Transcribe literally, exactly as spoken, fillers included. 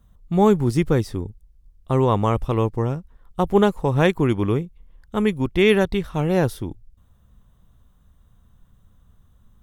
মই বুজি পাইছোঁ আৰু আমাৰ ফালৰ পৰা আপোনাক সহায় কৰিবলৈ আমি গোটেই ৰাতি সাৰে আছোঁ।